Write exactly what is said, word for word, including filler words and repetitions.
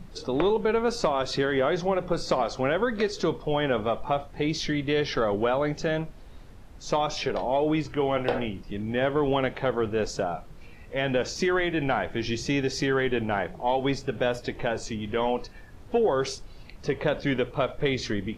Just a little bit of a sauce here. You always want to put sauce. Whenever it gets to a point of a puff pastry dish or a Wellington, sauce should always go underneath. You never want to cover this up. And a serrated knife, as you see the serrated knife, always the best to cut so you don't force to cut through the puff pastry.